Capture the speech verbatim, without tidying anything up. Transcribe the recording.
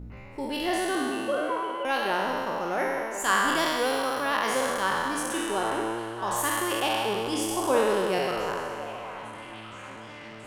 সুবিধাজনক বিকল্প কৰা গ্ৰাহকসকলৰ চাহিদা পূৰণ নকৰা এজন কাঠমিস্ত্ৰী পোৱাটো সঁচাকৈ এক অতিষ্ঠ কৰিবলগীয়া কথা।